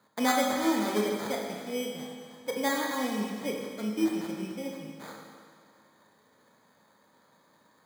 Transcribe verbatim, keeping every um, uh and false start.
Another time I would accept the favour, but now I am strict from duty to be certain.